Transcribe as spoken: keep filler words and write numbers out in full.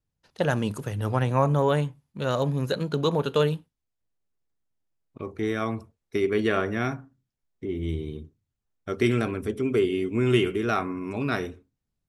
Thế là mình cũng phải nấu món này ngon thôi. Bây giờ ông hướng dẫn từng bước một cho tôi đi. Ok ông, thì bây giờ nhá, thì đầu tiên là mình phải chuẩn bị nguyên liệu để làm món này.